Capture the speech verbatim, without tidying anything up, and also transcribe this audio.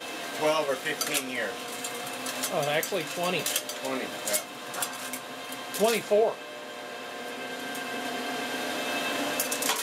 twelve or fifteen years. Oh, actually twenty. twenty, yeah. twenty-four.